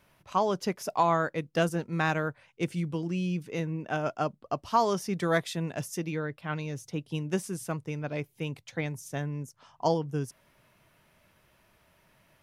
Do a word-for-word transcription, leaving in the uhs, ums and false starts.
politics are. It doesn't matter if you believe in a, a, a policy direction a city or a county is taking. This is something that I think transcends all of those